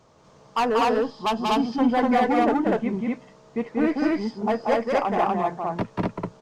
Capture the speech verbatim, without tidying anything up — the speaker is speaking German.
Alles, was, was es schon seit Jahrhunderten gibt, wird höchstens als Werte anerkannt.